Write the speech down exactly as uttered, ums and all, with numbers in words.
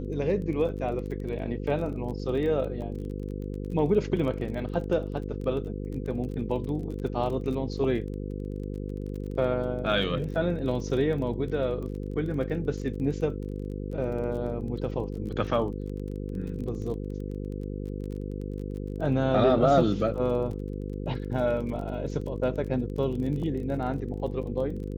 لغاية دلوقتي على فكرة يعني فعلًا العنصرية يعني موجودة في كل مكان، يعني حتى حتى في بلدك أنت ممكن برضه تتعرّض للعنصرية. أيوه، فهي أيوه. فعلًا العنصرية موجودة في كل مكان بس بنسب آآ متفاوتة. متفاوت. إمم. بالضبط. أنا أنا بقى ال للأسف بقى آآ مع آسف قاطعتك هنضطر ننهي لإن أنا عندي محاضرة online